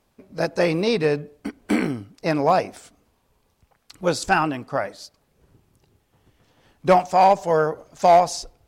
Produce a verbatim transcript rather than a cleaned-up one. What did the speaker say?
that they needed in life was found in Christ. Don't fall for false